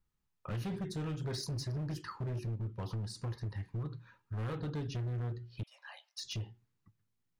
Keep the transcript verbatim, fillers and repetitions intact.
Олимпик зориулж барьсан цэгцэлдэх хүрээлэнгүүд болон спортын танхимууд Рио де Жанейрод хэдийн хаягджээ.